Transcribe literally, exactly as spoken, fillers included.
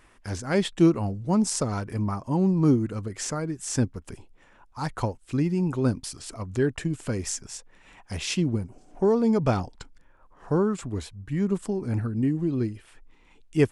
As I stood on one side in my own mood of excited sympathy, I caught fleeting glimpses of their two faces as she went whirling about. Hers was beautiful in her new relief, if